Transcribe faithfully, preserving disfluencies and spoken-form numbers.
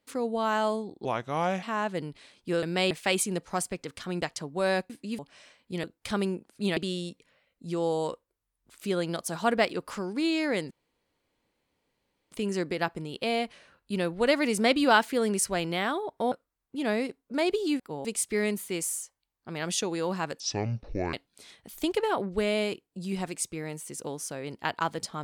for a while like I have, and you're maybe facing the prospect of coming back to work, you've, you know, coming, you know, maybe you're feeling not so hot about your career and things are a bit up in the air, you know, whatever it is, maybe you are feeling this way now, or, you know, maybe you've experienced this. I mean, I'm sure we all have at some point. Think about where you have experienced this also in at other times